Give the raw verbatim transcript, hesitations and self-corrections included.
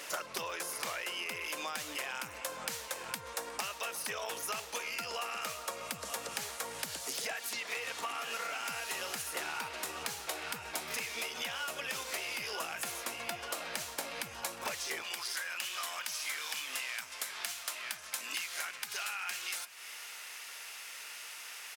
красотой своей маня, обо всем забыла. Я тебе понравился, ты в меня влюбилась. Почему же ночью мне никогда не